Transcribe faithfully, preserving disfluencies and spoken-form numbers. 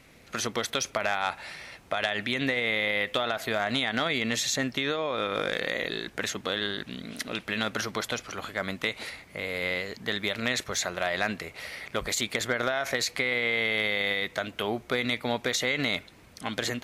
presupuestos para, para el bien de toda la ciudadanía, ¿no? Y en ese sentido el, presupu- el, el pleno de presupuestos, pues lógicamente eh, del viernes pues saldrá adelante. Lo que sí que es verdad es que tanto U P N como P S N han presentado